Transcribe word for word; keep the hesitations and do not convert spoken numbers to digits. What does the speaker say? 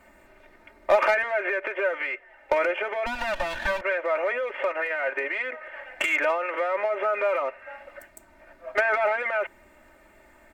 آخرین وضعیت جوی: بارش باران در برخی از محورهای استان‌های اردبیل، گیلان و مازندران. محورهای